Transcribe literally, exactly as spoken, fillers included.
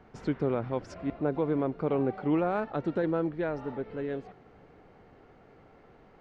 Strój to lachowski. Na głowie mam koronę króla, a tutaj mam gwiazdę betlejemską.